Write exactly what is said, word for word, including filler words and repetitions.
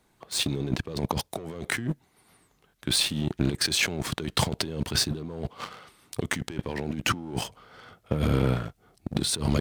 s'il n'en était pas encore convaincu, que si l'accession au fauteuil trente et un précédemment occupé par Jean Dutour euh, de Sir